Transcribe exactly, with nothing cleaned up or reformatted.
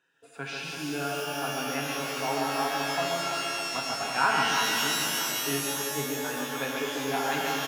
verschiedene, also mehrere Frauenarten von. Was aber gar nicht ist, ist in eine eventuelle